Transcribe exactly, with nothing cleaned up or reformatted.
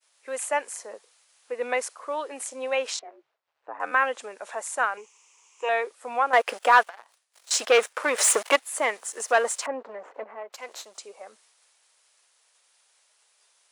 who was censured with the most cruel insinuation for her management of her son, though, from what I could gather, she gave proofs of good sense as well as tenderness in her attention to him.